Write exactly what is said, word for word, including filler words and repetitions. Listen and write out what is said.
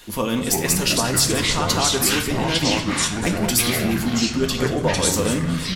Uferin ist Esther Schweins für ein paar Tage zurück in N R W. Ein gutes Gefühl für die gebürtige Oberhäuserin,